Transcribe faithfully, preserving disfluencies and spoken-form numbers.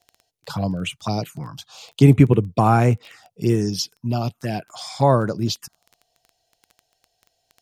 commerce platforms. Getting people to buy is not that hard, at least